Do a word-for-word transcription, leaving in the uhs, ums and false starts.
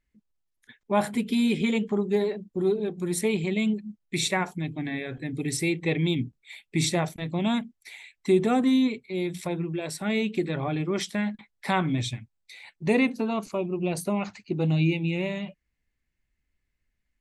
وقتی که هیلینگ پروسه هیلینگ پیشرفت میکنه یا پروسه ترمیم پیشرفت میکنه، تعداد فایبروبلاست هایی که در حال رشد کم میشه. در ابتدا فایبروبلاست ها وقتی که به ناحیه میایه